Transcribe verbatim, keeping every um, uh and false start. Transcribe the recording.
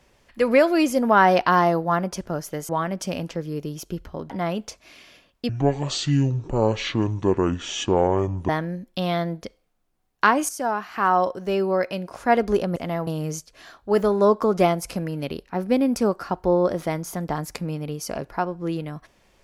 The real reason why I wanted to post this, wanted to interview these people tonight, iba kasi yung passion that I saw in them, and I saw how they were incredibly amazed with the local dance community. I've been into a couple events on dance community, so I probably, you know,